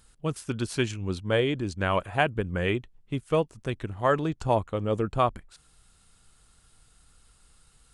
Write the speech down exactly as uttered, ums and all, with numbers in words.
Once the decision was made, as now it had been made, he felt that they could hardly talk on other topics.